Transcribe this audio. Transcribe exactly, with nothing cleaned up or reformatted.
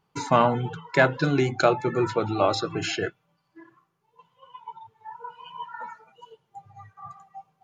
found Captain Lee culpable for the loss of his ship.